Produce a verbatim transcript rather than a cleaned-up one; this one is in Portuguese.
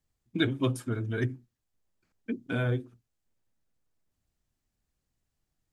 Eu boto fé, velho. Ai,